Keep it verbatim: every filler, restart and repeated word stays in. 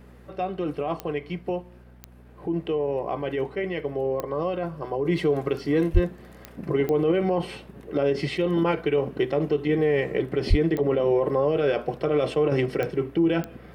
tanto el trabajo en equipo junto a María Eugenia como gobernadora, a Mauricio como presidente, porque cuando vemos la decisión macro que tanto tiene el presidente como la gobernadora de apostar a las obras de infraestructura,